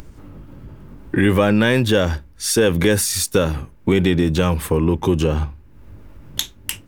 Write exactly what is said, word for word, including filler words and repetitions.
River Niger sef get sister wey dey dey jam for Lokoja.